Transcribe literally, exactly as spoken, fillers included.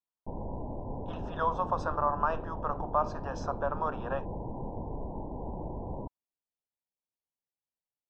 Il filosofo sembra ormai più preoccuparsi del saper morire